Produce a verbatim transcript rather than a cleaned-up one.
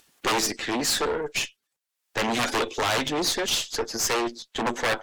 basic research. Then you have the applied research, so to say, to look for